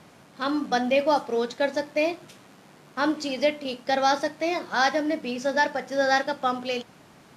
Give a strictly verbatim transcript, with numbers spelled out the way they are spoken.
हम बंदे को अप्रोच कर सकते हैं, हम चीज़ें ठीक करवा सकते हैं। आज हमने बीस हज़ार पच्चीस हज़ार का पंप ले